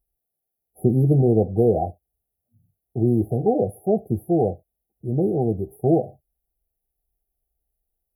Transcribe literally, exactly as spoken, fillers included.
So even though they're there, we think, oh, it's forty-four. You might only get four.